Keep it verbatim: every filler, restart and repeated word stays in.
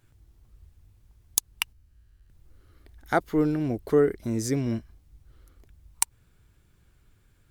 Aporo no mu kor ndze mu.